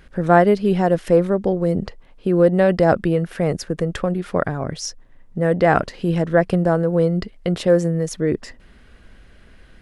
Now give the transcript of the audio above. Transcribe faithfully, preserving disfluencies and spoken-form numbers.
Provided he had a favorable wind, he would no doubt be in France within twenty-four hours. No doubt he had reckoned on the wind and chosen this route.